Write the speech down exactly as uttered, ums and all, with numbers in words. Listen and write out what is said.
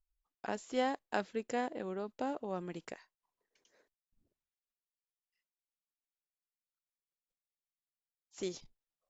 Asia, África, Europa o América. Sí,